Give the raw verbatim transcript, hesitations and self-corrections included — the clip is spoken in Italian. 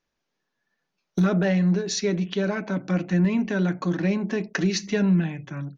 La band si è dichiarata appartenente alla corrente Christian metal.